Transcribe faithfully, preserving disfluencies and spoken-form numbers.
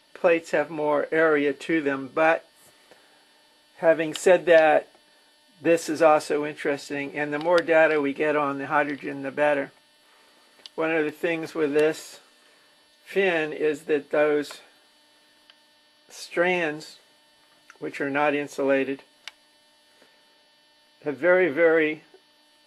plates have more area to them. But having said that, this is also interesting, and the more data we get on the hydrogen, the better. One of the things with this fin is that those strands, which are not insulated, have very, very